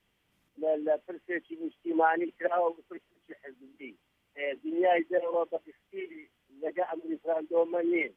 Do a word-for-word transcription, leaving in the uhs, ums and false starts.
للفرسة مجتمعي كراوة وفرسة حزبي دنيا إذا وبقستيري لقاء من فرندومانين